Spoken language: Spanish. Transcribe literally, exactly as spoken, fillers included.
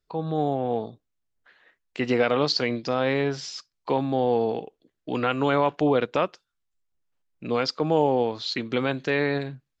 como que llegar a los treinta es como una nueva pubertad. No es como simplemente